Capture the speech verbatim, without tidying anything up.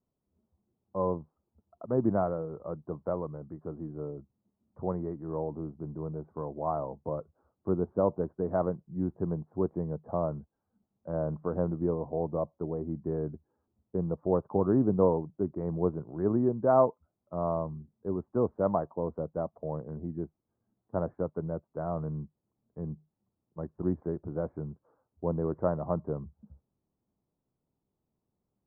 of maybe not a, a development because he's a twenty-eight-year-old who's been doing this for a while, but for the Celtics, they haven't used him in switching a ton, and for him to be able to hold up the way he did in the fourth quarter, even though the game wasn't really in doubt, um, it was still semi-close at that point, and he just kind of shut the Nets down in, in like three straight possessions when they were trying to hunt him.